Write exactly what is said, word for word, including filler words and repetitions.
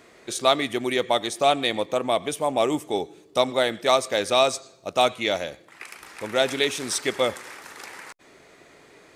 इस्लामी जमहूरिया पाकिस्तान ने मोहतरमा बिस्मा मारूफ को तमगा इम्तियाज का एजाज़ अता किया है। Congratulation skipper.